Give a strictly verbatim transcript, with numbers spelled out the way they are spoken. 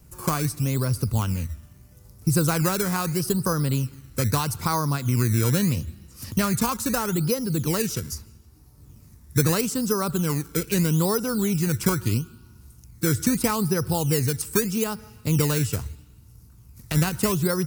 Christ may rest upon me. He says, I'd rather have this infirmity that God's power might be revealed in me. Now he talks about it again to the Galatians. The Galatians are up in the, in the northern region of Turkey. There's two towns there Paul visits, Phrygia and Galatia. And that tells you everything